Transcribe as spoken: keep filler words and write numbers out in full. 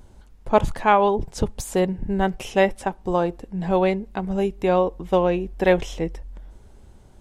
Porthcawl, twpsyn, nanlle tabloid, nhywyn, amhleidiol, ddoe, drewllyd.